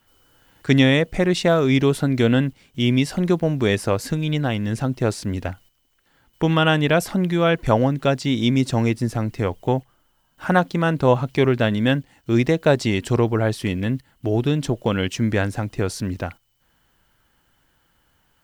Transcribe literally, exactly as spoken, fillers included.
그녀의 페르시아 의로 선교는 이미 선교본부에서 승인이 나 있는 상태였습니다. 뿐만 아니라 선교할 병원까지 이미 정해진 상태였고 한 학기만 더 학교를 다니면 의대까지 졸업을 할 수 있는 모든 조건을 준비한 상태였습니다.